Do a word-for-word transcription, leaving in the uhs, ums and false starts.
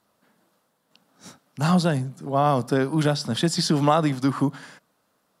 Naozaj, wow, to je úžasné. Všetci sú v mladí v duchu.